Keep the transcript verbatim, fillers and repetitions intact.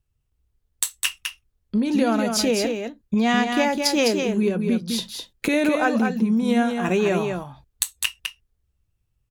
Million achiel nyake achiel wi abich. Kero alif mia ariyo.